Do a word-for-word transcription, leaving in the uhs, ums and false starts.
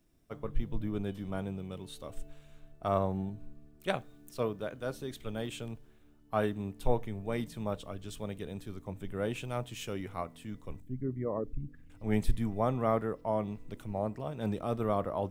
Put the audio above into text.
like what people do when they do man in the middle stuff. Um, yeah, so that, that's the explanation. I'm talking way too much. I just want to get into the configuration now to show you how to configure V O R P. I'm going to do one router on the command line, and the other router I'll